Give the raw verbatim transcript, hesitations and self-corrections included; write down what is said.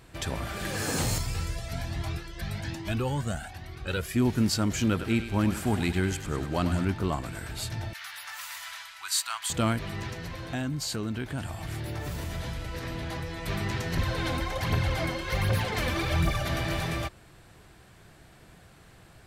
torque. And all that at a fuel consumption of eight point four liters per one hundred kilometers. With stop-start and cylinder cutoff.